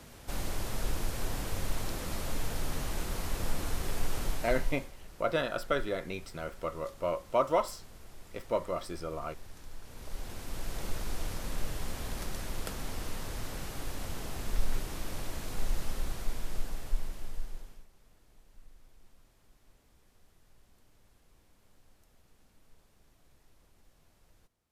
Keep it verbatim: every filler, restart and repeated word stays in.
Well, I don't. I suppose you don't need to know if Bod, Bod, Bodros, if Bob Ross is alive.